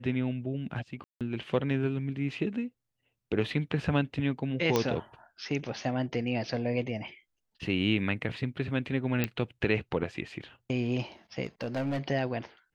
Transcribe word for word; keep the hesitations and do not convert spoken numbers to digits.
tenido un boom así como el del Fortnite del dos mil diecisiete, pero siempre se ha mantenido como un juego Eso, top. sí, pues se ha mantenido, eso es lo que tiene. Sí, Minecraft siempre se mantiene como en el top tres, por así decir. Sí, sí, totalmente de acuerdo.